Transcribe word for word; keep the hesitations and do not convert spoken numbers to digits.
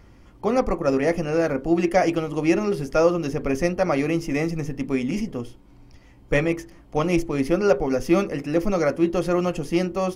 con la Procuraduría General de la República y con los gobiernos de los estados donde se presenta mayor incidencia en este tipo de ilícitos. Pemex pone a disposición de la población el teléfono gratuito cero uno ochocientos